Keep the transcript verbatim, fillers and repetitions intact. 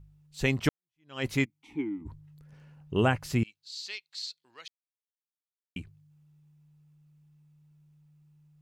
Saint John's United two, Laxey six, Russia.